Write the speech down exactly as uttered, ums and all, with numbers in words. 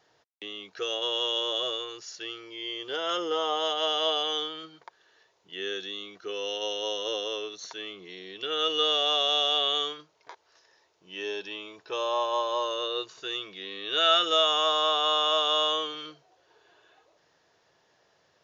Because singing along, getting caught singing along, getting caught singing along.